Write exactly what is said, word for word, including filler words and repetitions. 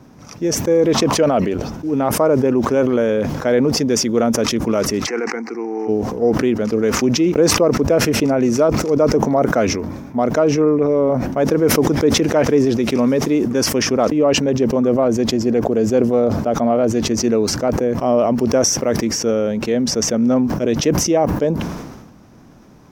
este recepționabil. În afară de lucrările care nu țin de siguranța circulației, cele pentru opriri, pentru refugii, restul ar putea fi finalizat odată cu marcajul. Marcajul mai trebuie făcut pe circa treizeci de kilometri desfășurat. Eu aș merge pe undeva zece zile cu rezervă. Dacă am avea zece zile uscate, am putea practic să încheiem, să semnăm recepția pentru